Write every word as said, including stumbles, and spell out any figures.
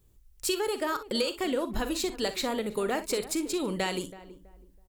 చివరగా లేఖలో భవిష్యత్ లక్ష్యాలను కూడా చర్చించి ఉండాలి.